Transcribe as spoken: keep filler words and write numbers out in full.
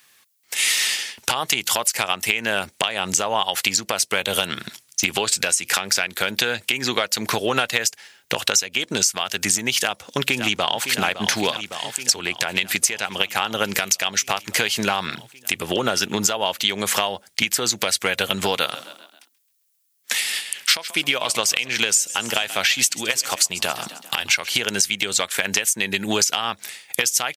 Party trotz Quarantäne, Bayern sauer auf die Superspreaderin. Sie wusste, dass sie krank sein könnte, ging sogar zum Corona-Test, doch das Ergebnis wartete sie nicht ab und ging lieber auf Kneipentour. So legte eine infizierte Amerikanerin ganz Garmisch-Partenkirchen lahm. Die Bewohner sind nun sauer auf die junge Frau, die zur Superspreaderin wurde. Schockvideo aus Los Angeles, Angreifer schießt U S-Cops nieder. Ein schockierendes Video sorgt für Entsetzen in den U S A. Es zeigt